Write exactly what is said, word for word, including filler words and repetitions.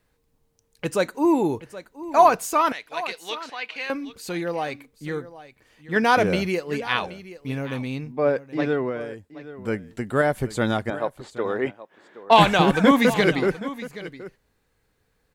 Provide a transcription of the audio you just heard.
It's like, ooh, it's like, ooh, oh, it's Sonic. Like, oh, it looks Sonic. like him. Looks so, like you're him. Like, so you're, you're like, you're, you're not yeah. immediately you're not out. Immediately you know what out. I mean? But like, either way, like, either way, the the graphics the, are not going to help the story. Oh no, the movie's going to be. The movie's going to be.